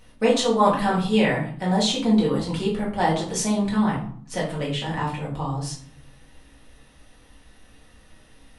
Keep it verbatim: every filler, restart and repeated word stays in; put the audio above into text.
"Rachel won't come here unless she can do it and keep her pledge at the same time," said Felicia after a pause.